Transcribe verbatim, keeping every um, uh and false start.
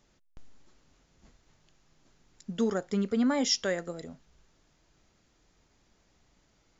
дура ты не понимаешь что я говорю